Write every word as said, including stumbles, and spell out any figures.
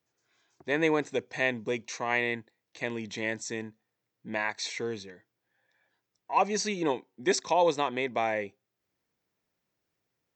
Then they went to the pen, Blake Treinen, Kenley Jansen, Max Scherzer. Obviously, you know, this call was not made by